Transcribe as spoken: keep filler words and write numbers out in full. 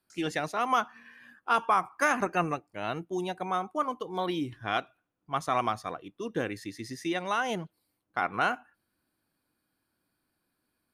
skills yang sama. Apakah rekan-rekan punya kemampuan untuk melihat masalah-masalah itu dari sisi-sisi yang lain? Karena